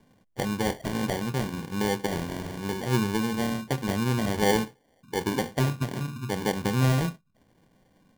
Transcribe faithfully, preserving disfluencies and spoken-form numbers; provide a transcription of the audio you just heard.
thành ra anh bản thành mơ cả mình đã hình dung ra cách đánh như nào rồi, bởi vì đã tác hả, dần dần đến nhá.